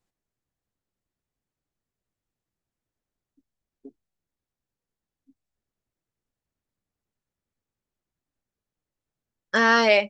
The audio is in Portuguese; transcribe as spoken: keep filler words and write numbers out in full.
Ah, é.